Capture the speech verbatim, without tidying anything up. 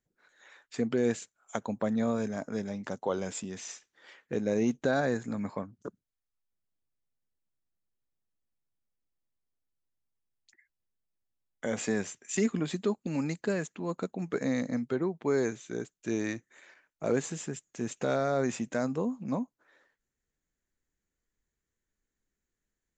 Siempre es acompañado de la, de la Inca Kola, así es. Heladita es lo mejor. Así es. Sí, Luisito Comunica estuvo acá con Pe- en, en Perú, pues, este, a veces este, está visitando, ¿no?